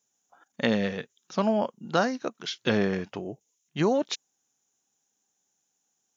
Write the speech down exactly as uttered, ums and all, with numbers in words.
えーその大学、えっと、幼稚